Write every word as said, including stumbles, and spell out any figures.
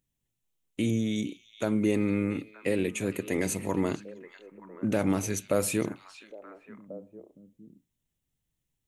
Y también el hecho de que tenga esa forma da más espacio